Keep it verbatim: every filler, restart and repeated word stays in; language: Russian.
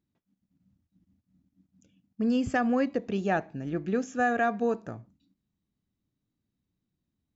Мне и самой это приятно, люблю свою работу.